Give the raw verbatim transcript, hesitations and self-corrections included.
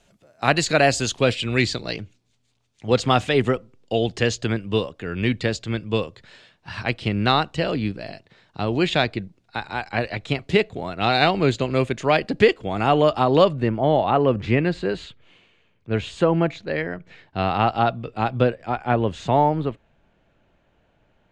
I just got asked this question recently. What's my favorite Old Testament book or New Testament book? I cannot tell you that. I wish I could. I, I, I can't pick one. I almost don't know if it's right to pick one. I love I love them all. I love Genesis. There's so much there. Uh, I, I, I but I, I love Psalms of.